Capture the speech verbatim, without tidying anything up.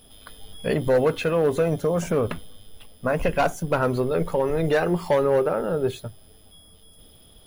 ای بابا چرا اوضاع اینطور شد؟ من که قصد به هم زدن کانون گرم خانواده رو نداشتم.